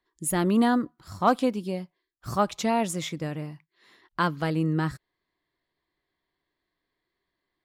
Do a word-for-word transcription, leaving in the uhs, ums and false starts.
زمینم خاک دیگه. خاک چه ارزشی داره؟ اولین مخ